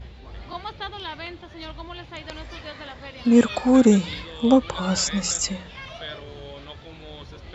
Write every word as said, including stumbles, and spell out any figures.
¿Cómo ha estado la venta, señor? ¿Cómo les ha ido en estos días de la feria? Меркурий в опасности.